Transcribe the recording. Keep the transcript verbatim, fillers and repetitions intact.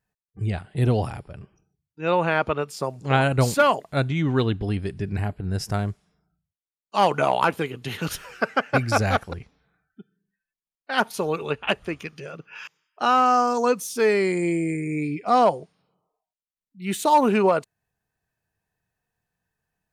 Yeah, it'll happen. It'll happen at some point. I don't. So, uh, do you really believe it didn't happen this time? Oh no, I think it did. Exactly. Absolutely, I think it did. Uh, let's see. Oh, you saw who uh,